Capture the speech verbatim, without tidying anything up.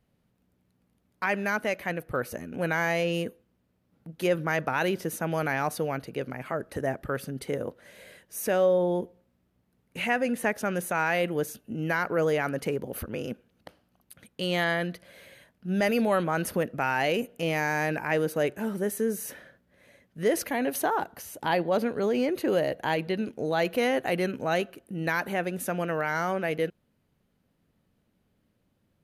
I'm not that kind of person. When I give my body to someone, I also want to give my heart to that person too. So having sex on the side was not really on the table for me. And many more months went by, and I was like, oh, this is, this kind of sucks. I wasn't really into it. I didn't like it. I didn't like not having someone around. I didn't